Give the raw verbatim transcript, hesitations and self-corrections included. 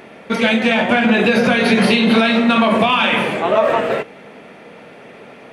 Going to happen at this stage in scene lane number five.